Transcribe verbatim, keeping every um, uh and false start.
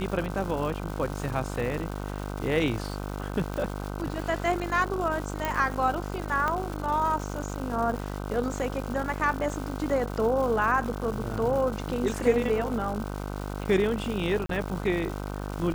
E pra mim tava ótimo, pode encerrar a série. E é isso. Podia ter terminado antes, né? Agora o final, nossa senhora. Eu não sei o que que deu na cabeça do diretor lá, do produtor, de quem Eles escreveu, queriam, não. Queriam dinheiro, né? Porque no